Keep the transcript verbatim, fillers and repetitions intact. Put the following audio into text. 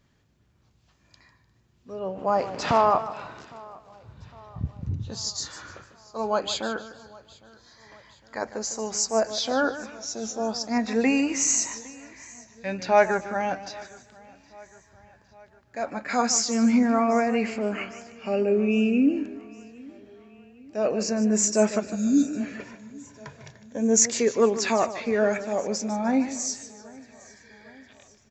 Little white top, just a little white shirt. Got this little sweatshirt. This is Los Angeles in tiger print. Got my costume here already for Halloween. That was in this stuff. And this cute little top here I thought was nice.